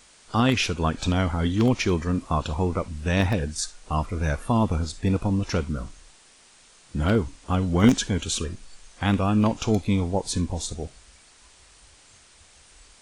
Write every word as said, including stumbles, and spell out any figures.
I should like to know how your children are to hold up their heads after their father has been upon the treadmill. No, I won't go to sleep, and I'm not talking of what's impossible.